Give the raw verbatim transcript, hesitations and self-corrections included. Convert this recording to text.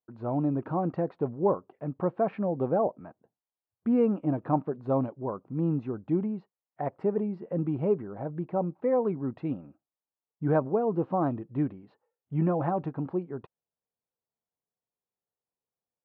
zone in the context of work and professional development. Being in a comfort zone at work means your duties, activities, and behavior have become fairly routine. You have well-defined duties. You know how to complete your